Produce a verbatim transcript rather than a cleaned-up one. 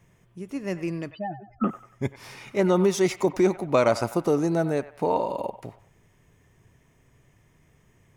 Γιατί δεν δίνουνε πια? Ε, νομίζω έχει κοπεί ο κουμπαράς. Αυτό το δίνανε πω, πω.